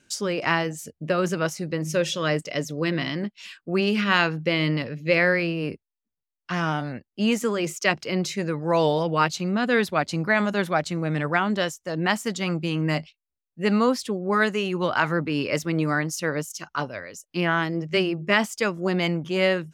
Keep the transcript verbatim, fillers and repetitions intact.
especially as those of us who've been socialized as women, we have been very um, easily stepped into the role, watching mothers, watching grandmothers, watching women around us, the messaging being that the most worthy you will ever be is when you are in service to others. And the best of women give